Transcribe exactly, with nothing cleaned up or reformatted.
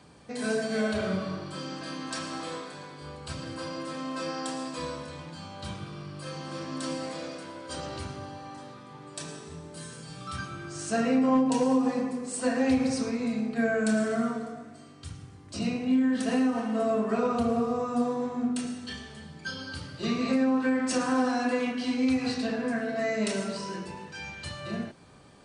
Good girl. Same old boy, same sweet girl. Ten years down the road, he held her tight and kissed her lips.